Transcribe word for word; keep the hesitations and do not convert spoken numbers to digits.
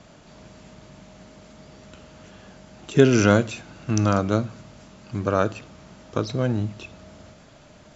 держать надо брать позвонить